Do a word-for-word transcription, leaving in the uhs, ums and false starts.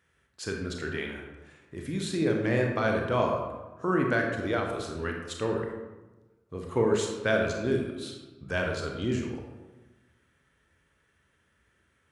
said Mister Dana. "If you see a man bite a dog, hurry back to the office and write the story. Of course, that is news. That is unusual."